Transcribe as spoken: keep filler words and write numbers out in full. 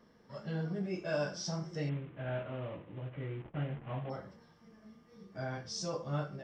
Uh, maybe uh, something uh, uh, like a planet Hogwarts. Uh, so uh,